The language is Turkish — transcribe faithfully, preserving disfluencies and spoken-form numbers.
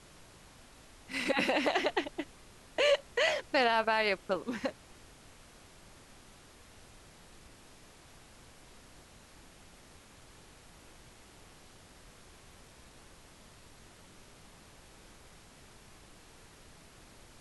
Beraber yapalım.